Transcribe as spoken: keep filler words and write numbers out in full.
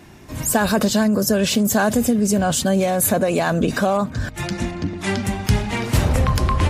سرخط چند گزارش این ساعت تلویزیون آشنای صدای امریکا.